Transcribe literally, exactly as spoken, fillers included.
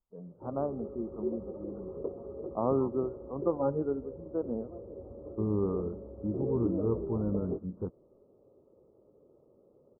하나에는 저희 동료들이 있는데, 아유, 그, 돈도 많이 들고 힘드네요. 그, 미국으로 유학 보내면 진짜